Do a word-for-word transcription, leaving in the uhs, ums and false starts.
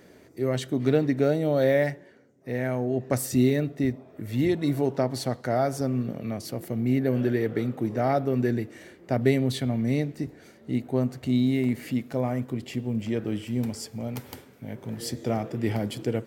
Eu acho que o grande ganho é, é o paciente vir e voltar para sua casa, na sua família, onde ele é bem cuidado, onde ele está bem emocionalmente, e quanto que ia e fica lá em Curitiba um dia, dois dias, uma semana, né, quando se trata de radioterapia.